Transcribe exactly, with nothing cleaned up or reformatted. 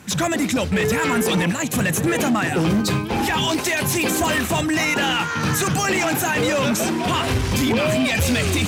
Comedy Club mit Hermanns und dem leicht verletzten Mittermeier. Und? Ja, und der zieht voll vom Leder. Zu Bulli und seinen Jungs. Ha, die machen jetzt mächtig